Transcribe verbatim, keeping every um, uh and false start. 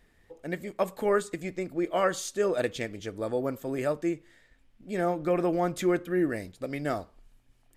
And if you, of course, if you think we are still at a championship level when fully healthy, you know, go to the one, two, or three range. Let me know.